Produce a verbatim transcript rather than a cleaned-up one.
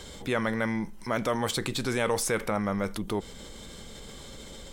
Pia meg nem, most egy kicsit az ilyen rossz értelemben vett utó.